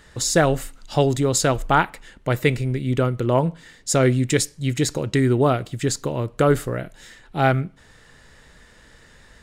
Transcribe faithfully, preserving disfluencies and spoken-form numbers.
yourself hold yourself back by thinking that you don't belong. So you just you've just got to do the work. You've just got to go for it. Um,